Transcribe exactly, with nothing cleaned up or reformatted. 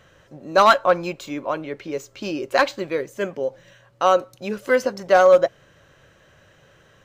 not on YouTube, on your P S P. It's actually very simple. Um, you first have to download the